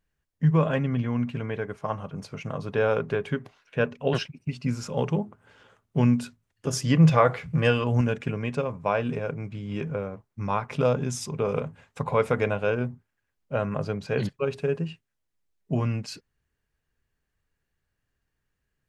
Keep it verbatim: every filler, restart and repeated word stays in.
über eine Million Kilometer gefahren hat inzwischen. Also der, der Typ fährt ausschließlich dieses Auto und das jeden Tag mehrere hundert Kilometer, weil er irgendwie äh, Makler ist oder Verkäufer generell, ähm, also im Sales-Bereich tätig. Und